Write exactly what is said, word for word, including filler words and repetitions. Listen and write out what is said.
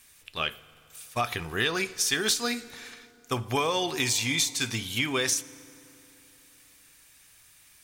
Like, fucking really? Seriously? The world is used to the U S